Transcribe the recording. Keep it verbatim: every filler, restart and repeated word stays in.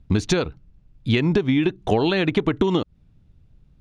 Mister, എന്റെ വീട് കൊള്ളയടിക്കപ്പെട്ടൂന്ന്.